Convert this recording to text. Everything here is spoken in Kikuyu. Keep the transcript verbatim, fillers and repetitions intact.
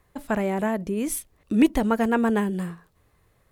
bara ya Radies mita magana manana.